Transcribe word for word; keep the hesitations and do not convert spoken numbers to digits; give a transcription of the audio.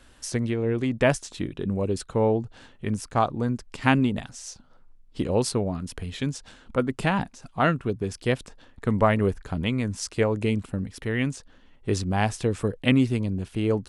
singularly destitute in what is called in Scotland candiness. He also wants patience, but the cat, armed with this gift, combined with cunning and skill gained from experience, is master for anything in the field